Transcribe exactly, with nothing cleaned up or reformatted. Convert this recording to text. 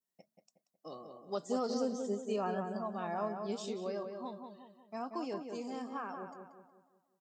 呃，我之后就是实习完了之后嘛，然后也许我有空，然后够有机会的话，我